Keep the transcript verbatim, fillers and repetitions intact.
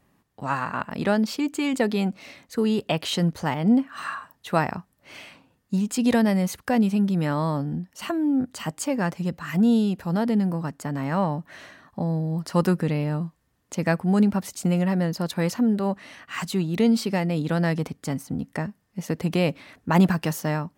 와, 이런 실질적인 소위 액션 플랜. 아, 좋아요. 일찍 일어나는 습관이 생기면 삶 자체가 되게 많이 변화되는 것 같잖아요. 어, 저도 그래요. 제가 굿모닝 팝스 진행을 하면서 저의 삶도 아주 이른 시간에 일어나게 됐지 않습니까? 그래서 되게 많이 바뀌었어요.